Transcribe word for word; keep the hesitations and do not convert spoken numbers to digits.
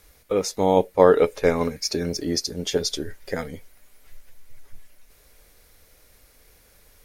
A small part of town extends east in Chester County.